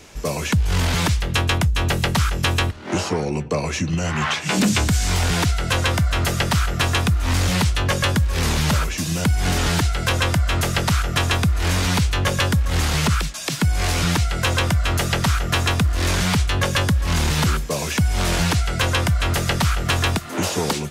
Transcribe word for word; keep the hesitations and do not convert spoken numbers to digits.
about you. It's all about humanity. About humanity. About you. It's all about